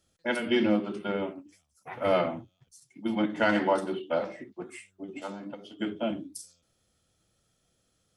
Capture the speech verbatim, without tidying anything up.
And I do know that uh, uh, we went countywide this past week, which, which I think that's a good thing.